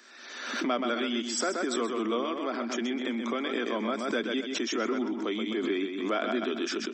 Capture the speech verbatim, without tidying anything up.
مبلغ صد هزار دلار و همچنین امکان اقامت در یک کشور اروپایی به وی وعده داده شد.